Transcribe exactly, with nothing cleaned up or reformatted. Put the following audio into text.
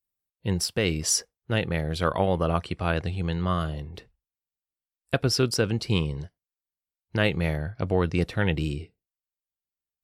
In space, nightmares are all that occupy the human mind. Episode seventeen. Nightmare Aboard the Eternity.